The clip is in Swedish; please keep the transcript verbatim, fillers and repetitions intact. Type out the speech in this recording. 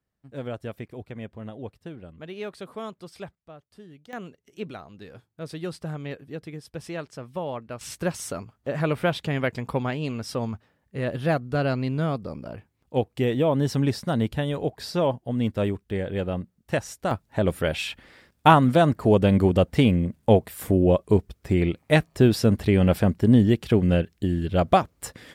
Mm. Över att jag fick åka med på den här åkturen. Men det är också skönt att släppa tygen ibland ju. Alltså just det här med, jag tycker speciellt så här vardagsstressen. HelloFresh kan ju verkligen komma in som eh, räddaren i nöden där. Och eh, ja, ni som lyssnar, ni kan ju också, om ni inte har gjort det redan, testa HelloFresh. Använd koden goda ting och få upp till ettusen trehundrafemtionio kronor i rabatt.